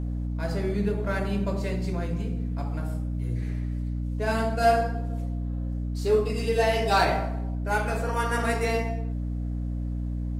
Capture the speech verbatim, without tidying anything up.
अशा विविध प्राणी पक्ष्यांची माहिती आपणास घ्यायची। त्यानंतर शेवटी दिलेला आहे गाय। तर आपल्या सर्वांना माहिती आहे